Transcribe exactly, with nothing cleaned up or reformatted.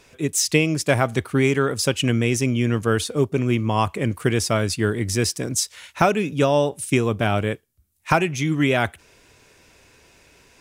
It stings to have the creator of such an amazing universe openly mock and criticize your existence. How do y'all feel about it? How did you react?